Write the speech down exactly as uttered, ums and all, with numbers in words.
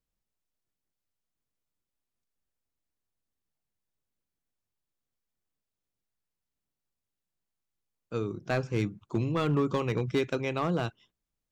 Ừ, tao thì cũng ờ, nuôi con này con kia, tao nghe nói là